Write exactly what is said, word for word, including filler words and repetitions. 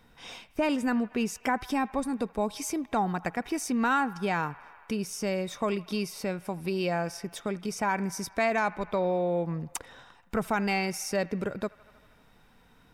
Θέλεις να μου πεις κάποια, πώς να το πω, όχι συμπτώματα, κάποια σημάδια της ε, σχολικής φοβίας, της σχολικής άρνησης, πέρα από το προφανές... Την προ... το...